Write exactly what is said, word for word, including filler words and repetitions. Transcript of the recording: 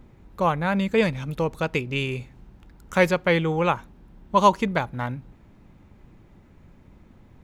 ก่อนหน้านี้ก็ยังทำตัวปกติดีใครจะไปรู้ล่ะว่าเขาคิดแบบนั้น